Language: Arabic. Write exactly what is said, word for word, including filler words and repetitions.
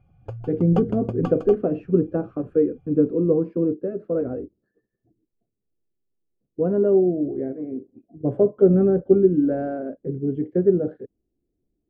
لكن جيت هاب انت بترفع الشغل بتاعك حرفيا، انت بتقول له اهو الشغل بتاعي اتفرج عليه. وانا لو يعني بفكر ان انا كل ال- البروجكتات اللي